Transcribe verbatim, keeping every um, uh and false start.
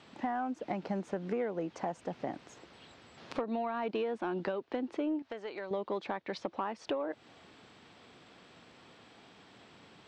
pounds and can severely test a fence. For more ideas on goat fencing, visit your local Tractor Supply store